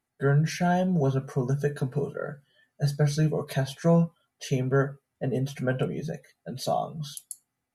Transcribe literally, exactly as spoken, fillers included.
Gernsheim was a prolific composer, especially of orchestral, chamber and instrumental music and songs.